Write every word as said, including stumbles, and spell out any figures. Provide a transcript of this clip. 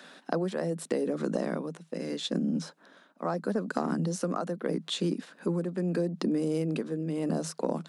I wish I had stayed over there with the Phaeacians, or I could have gone to some other great chief who would have been good to me and given me an escort.